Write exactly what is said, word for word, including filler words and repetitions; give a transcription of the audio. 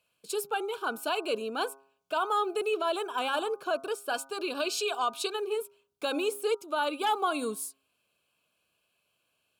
بہٕ چھس پننہ ہمسایہ گری منٛز کم آمدنی والین عیالن خٲطرٕ سستہٕ رہٲیشی آپشنن ہنٛز کمی سۭتۍ واریاہ مایوس۔